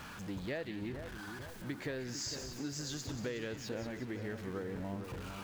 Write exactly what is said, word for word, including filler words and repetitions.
the Yeti, because this is just a beta, so I'm not gonna be here for very long.